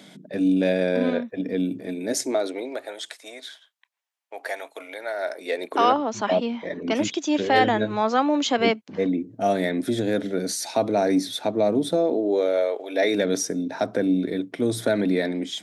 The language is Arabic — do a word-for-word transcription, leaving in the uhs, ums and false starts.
ال إمم. ال ال الناس المعزومين ما كانوش كتير، وكانوا كلّنا يعني كلّنا آه عارفين بعض، صحيح، يعني ما ما كانوش فيش كتير فعلًا، غيرنا معظمهم شباب. آه، يعني ما فيش غير أصحاب العريس وأصحاب العروسة و والعيلة بس ال حتى ال الclose family يعني مش